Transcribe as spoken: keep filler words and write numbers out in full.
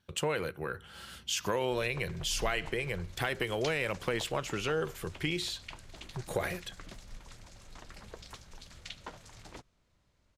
the toilet. We're scrolling and swiping and typing away in a place once reserved for peace and quiet.